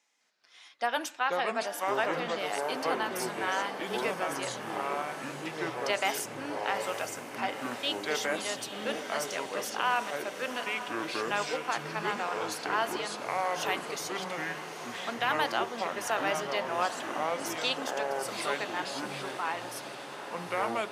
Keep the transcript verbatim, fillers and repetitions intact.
Darin sprach er über das Bröckeln der internationalen, regelbasierten Ordnung. Der Westen, also das im Kalten Krieg geschmiedete Bündnis der U S A mit Verbündeten in Europa, Kanada und Ostasien, scheint Geschichte. Und damit auch in gewisser Weise der Norden, das Gegenstück zum sogenannten Globalismus.